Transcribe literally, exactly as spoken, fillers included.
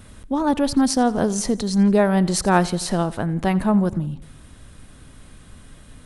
While I dress myself as a citizen, go and disguise yourself and then come with me.